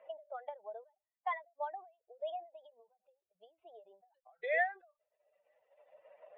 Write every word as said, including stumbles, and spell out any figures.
இந்த தொண்டர் ஒருவர் தனது மனுவை உதயநிதியின் முகத்தில் வீசி எறிந்தார்.